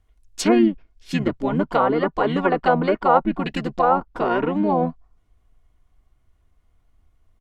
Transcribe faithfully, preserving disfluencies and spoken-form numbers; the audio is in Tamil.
சை, இந்த பொண்ணு காலையில பல்லு விளக்காமலே காபி குடிக்குதுப்பா, கருமோ.